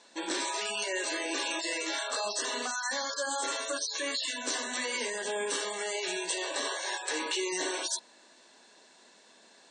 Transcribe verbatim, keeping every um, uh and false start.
Rivers raging, they get